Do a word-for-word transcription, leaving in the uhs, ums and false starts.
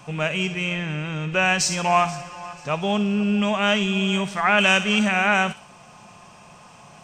يومئذ باسرة تظن أن يفعل بها